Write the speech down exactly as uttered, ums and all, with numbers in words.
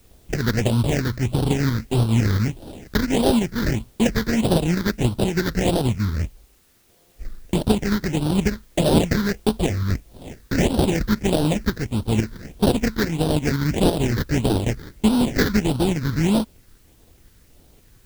Per vedere che torrenti orieni, rivelando così la potenza variante tempo della teologia. Il contenuto del libro è legge e teme. Penso che articoli a letto capitoli, che riferivano di annunciare e spiegare il mistero dei doni divini